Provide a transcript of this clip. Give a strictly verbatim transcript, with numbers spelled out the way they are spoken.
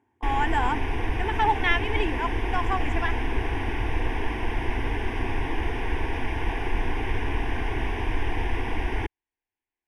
อ๋อเหรอแล้วมาเข้าห้องน้ำนี่ไม่ได้อยู่นอกนอกห้องเลยใช่ปะ